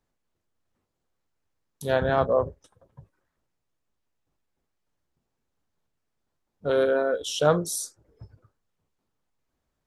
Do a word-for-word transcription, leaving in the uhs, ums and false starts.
يعني إيه على الأرض؟ آه الشمس.